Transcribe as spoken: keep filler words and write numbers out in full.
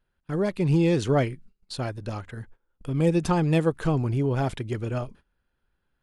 "I reckon he is right," sighed the doctor, "but may the time never come when he will have to give it up."